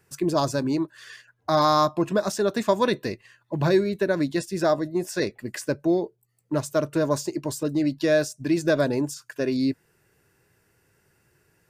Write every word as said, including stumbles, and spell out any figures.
zázemím. A pojďme asi na ty favority. Obhajují teda vítězství závodníci Quickstepu, nastartuje vlastně i poslední vítěz Dries Devenins, který